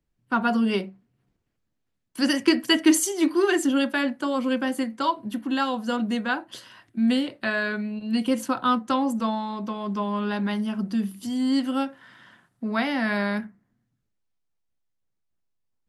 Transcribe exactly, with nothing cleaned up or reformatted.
Enfin, pas de regret. Peut-être que, peut-être que si, du coup, parce que j'aurais pas le temps, j'aurais pas assez le temps, du coup, là, en faisant le débat, mais, euh, mais qu'elle soit intense dans, dans, dans la manière de vivre. Ouais, euh,